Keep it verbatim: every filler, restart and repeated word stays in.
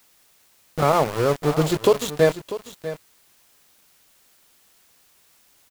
Não, eu, eu de todos os tempos, de todos os tempos.